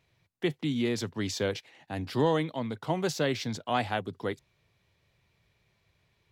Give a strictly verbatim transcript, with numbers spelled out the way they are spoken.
fifty years of research and drawing on the conversations I had with great